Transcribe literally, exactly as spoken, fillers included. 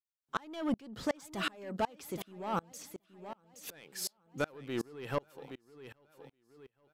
I know a good place to hire bikes if you want. Thanks. That would be really helpful.